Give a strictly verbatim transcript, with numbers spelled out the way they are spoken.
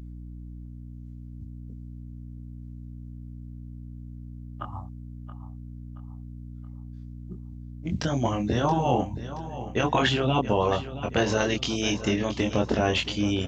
Então, mano, eu, eu gosto de jogar bola. Apesar de que teve um tempo atrás que